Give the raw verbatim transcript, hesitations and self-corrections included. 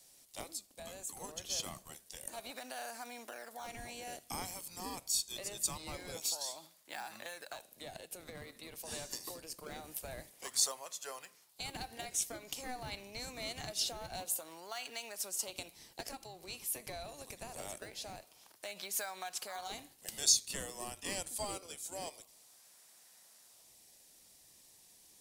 That's that a is gorgeous, gorgeous shot right there. Have you been to Hummingbird Winery yet? I have not. It's, it it's on my list. Yeah, mm-hmm. it, uh, yeah, it's a very beautiful. They have gorgeous grounds there. Thanks so much, Joni. And up next from Caroline Newman, a shot of some lightning. This was taken a couple weeks ago. Look at that. That's a great shot. Thank you so much, Caroline. We miss you, Caroline. And finally from